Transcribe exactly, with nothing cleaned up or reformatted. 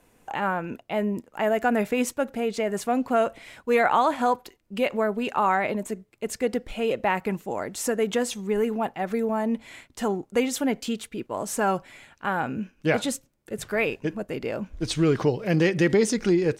Um, and I like on their Facebook page, they have this one quote, "We are all helped get where we are, and it's a it's good to pay it back and forward." So they just really want everyone to, they just want to teach people. So um, yeah. it's just, it's great it, what they do. It's really cool. And they, they basically, it,